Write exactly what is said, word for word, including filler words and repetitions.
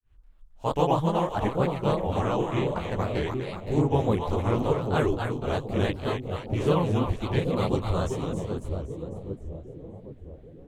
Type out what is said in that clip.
শতবাহনৰ আধিপত্যত অমৰাৱতীৰ আশে-পাশে পূৰ্ব মধ্য ভাৰতৰ আৰু দাক্ষিণাত্যত নিজৰ মূল ভেটিতে সীমাবদ্ধ আছিল।